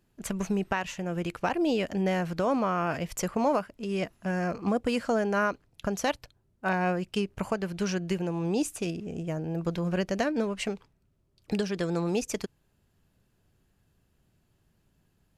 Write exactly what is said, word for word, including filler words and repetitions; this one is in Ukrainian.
Це був мій перший Новий рік в армії, не вдома, і в цих умовах. І е, ми поїхали на концерт, е, який проходив в дуже дивному місці. Я не буду говорити, де, ну, в общем, в дуже дивному місці.